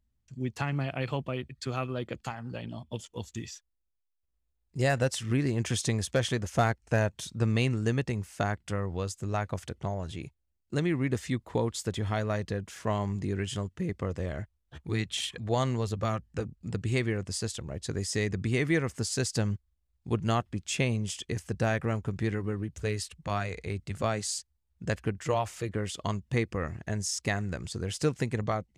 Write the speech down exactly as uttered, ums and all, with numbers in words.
with time, I, I hope I to have like a timeline of, of this. Yeah, that's really interesting, especially the fact that the main limiting factor was the lack of technology. Let me read a few quotes that you highlighted from the original paper there, which one was about the, the behavior of the system, right? So they say the behavior of the system would not be changed if the diagram computer were replaced by a device that could draw figures on paper and scan them. So they're still thinking about